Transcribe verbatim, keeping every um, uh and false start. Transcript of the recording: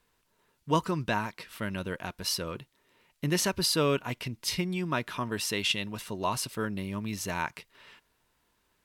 Welcome back for another episode. In this episode, I continue my conversation with philosopher Naomi Zack.